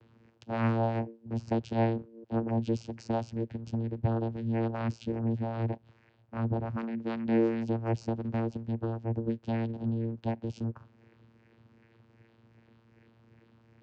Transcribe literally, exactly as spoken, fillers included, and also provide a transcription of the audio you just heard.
Uh, with such a, a major success, we continue to build every year. Last year we had uh, about one hundred vendors, over seven thousand people over the weekend, and you get this incredible